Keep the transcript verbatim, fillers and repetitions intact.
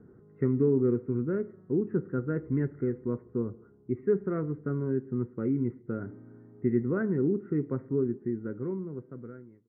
Чем долго рассуждать, лучше сказать меткое словцо, и все сразу становится на свои места. Перед вами лучшие пословицы из огромного собрания.